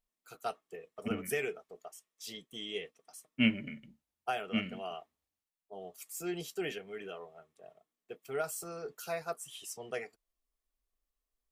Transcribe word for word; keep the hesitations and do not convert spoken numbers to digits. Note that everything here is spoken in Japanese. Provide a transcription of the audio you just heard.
かかって、例えばゼルダとかさ、うん、ジーティーエー とかさ、うんうん、ああいうのとかってまあ、うん、もう普通に一人じゃ無理だろうなみたいな。でプラス開発費そんだけ